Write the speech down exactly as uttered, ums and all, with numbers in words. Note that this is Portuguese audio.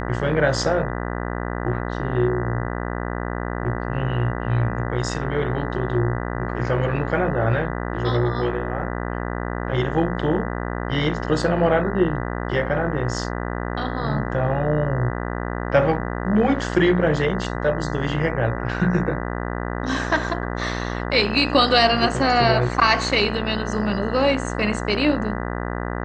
E foi engraçado porque um, um, um conhecido meu, ele voltou do. Ele tá morando no Canadá, né? Ele jogava Aham. vôlei lá. Aí ele voltou e aí ele trouxe a namorada dele, que é canadense. Aham. Então, tava muito frio pra gente, tava os dois de regata. E, e quando era Foi muito nessa legal. faixa aí do menos um, menos dois? Foi nesse período?